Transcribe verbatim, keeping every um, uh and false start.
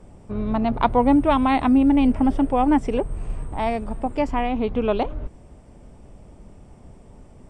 মানে প্ৰগ্ৰেমটো আমাৰ আমি মানে ইনফৰমেশ্যন পোৱাও নাছিলোঁ, ঘপককৈ ছাৰে হেৰিটো ল'লে।